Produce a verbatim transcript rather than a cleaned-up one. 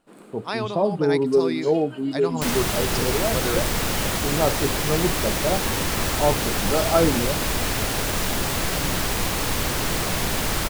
I own a home and I can tell you, I know how much work I do. Bunun arkasında mutlaka altyapıda aynı